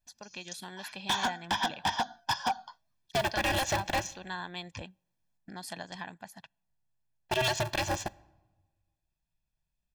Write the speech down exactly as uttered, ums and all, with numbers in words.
porque ellos son los que generan empleo. Pero, Entonces, pero las empresas, afortunadamente, no se las dejaron pasar. Pero las empresas